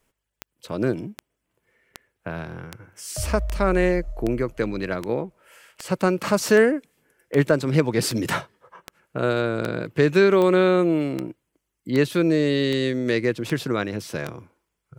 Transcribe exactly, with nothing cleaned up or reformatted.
저는 아, 사탄의 공격 때문이라고 사탄 탓을 일단 좀 해보겠습니다. 어, 베드로는 예수님에게 좀 실수를 많이 했어요.